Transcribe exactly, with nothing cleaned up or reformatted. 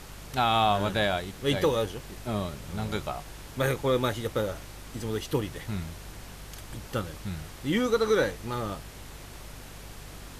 ああ、またや行ったことあるでしょ。うん何回か。まあこれまあやっぱりいつもと一人で行ったのよ。夕方ぐらいまあ